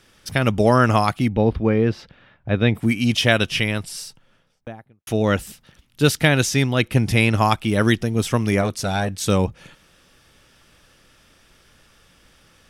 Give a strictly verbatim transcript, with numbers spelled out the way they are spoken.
It's kind of boring hockey both ways. I think we each had a chance back and forth. Just kind of seemed like contained hockey. Everything was from the outside, so